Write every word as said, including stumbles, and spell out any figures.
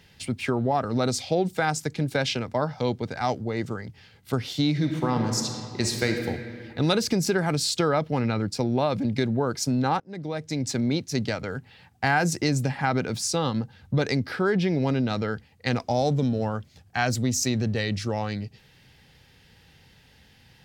with pure water. Let us hold fast the confession of our hope without wavering, for he who promised is faithful. And let us consider how to stir up one another to love and good works, not neglecting to meet together, as is the habit of some, but encouraging one another, and all the more as we see the day drawing